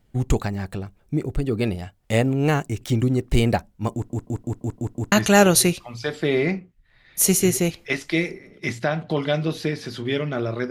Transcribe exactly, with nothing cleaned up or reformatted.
uto kanyakla. Mi upenjo gini ya, en ng'a e kindu nyithinda ma ut, ut, ut, ut, ut, ut, ut. Ah, claro, sí. Con C F E. Sí, sí, sí. Es que están colgándose, se subieron a la red